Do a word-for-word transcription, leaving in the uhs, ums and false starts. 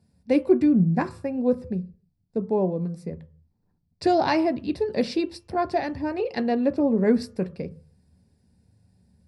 They could do nothing with me, the Boer woman said, till I had eaten a sheep's trotter and honey and a little roast turkey.